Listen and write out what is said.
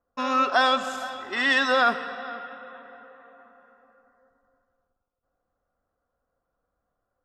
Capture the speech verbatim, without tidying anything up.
الأفئدة